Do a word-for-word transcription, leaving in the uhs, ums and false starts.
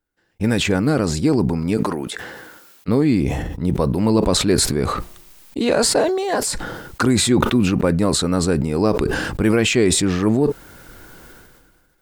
Иначе она разъела бы мне грудь. Ну и не подумал о последствиях. «Я самец!» Крысюк тут же поднялся на задние лапы, превращаясь из животного